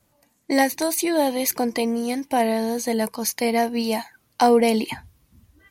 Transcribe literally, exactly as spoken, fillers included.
Las dos ciudades contenían paradas de la costera vía Aurelia.